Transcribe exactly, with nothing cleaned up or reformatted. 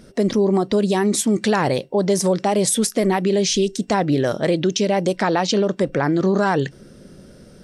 pentru următorii ani sunt clare: o dezvoltare sustenabilă și echitabilă, reducerea decalajelor pe plan rural,